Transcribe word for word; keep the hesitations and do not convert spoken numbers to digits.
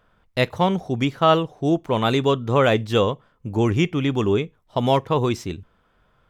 এখন সুবিশাল, সুপ্ৰণালীবদ্ধ ৰাজ্য গঢ়ি তুলিবলৈ সমৰ্থ হৈছিল।